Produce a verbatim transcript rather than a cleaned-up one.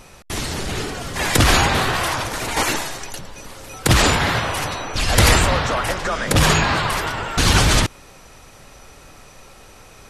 Enemy assault drone incoming.